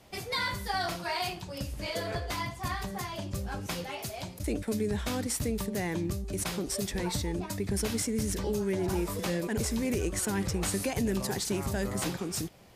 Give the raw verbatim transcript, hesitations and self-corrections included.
It's not so great, we feel the bad times fade. I'll see you later. I think probably the hardest thing for them is concentration, because obviously this is all really new for them and it's really exciting, so getting them to actually focus and concentrate.